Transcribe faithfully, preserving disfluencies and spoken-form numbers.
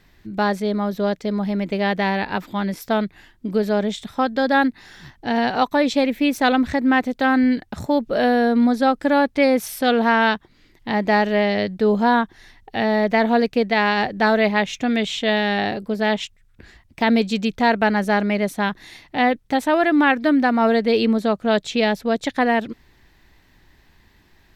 بعضی موضوعات مهم دیگه در افغانستان گزارش خواهد دادن. آقای شریفی سلام خدمتتان. خوب، مذاکرات صلح در دوحه در حالی که در دور هشتمش گذشت کمی جدی‌تر به نظر میرسه. تصور مردم در مورد این مذاکرات چی است و چقدر